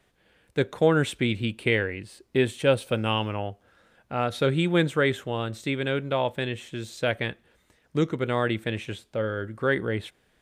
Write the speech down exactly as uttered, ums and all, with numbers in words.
the corner speed he carries is just phenomenal. Uh, so he wins race one. Stephen Odendahl finishes second. Luca Bernardi finishes third. Great race.